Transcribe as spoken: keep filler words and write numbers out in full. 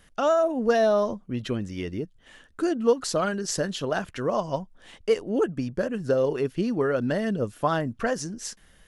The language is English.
Oh, well, rejoined the idiot, good looks aren't essential after all. It would be better, though, if he were a man of fine presence.